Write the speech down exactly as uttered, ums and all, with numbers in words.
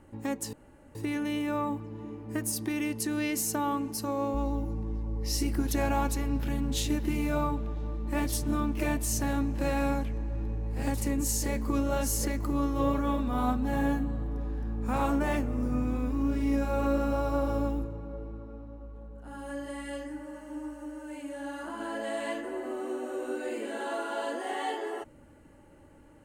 et Filio et Spiritui Sancto, sicut erat in principio et nunc et semper et in saecula saeculorum. Amen. Alleluia.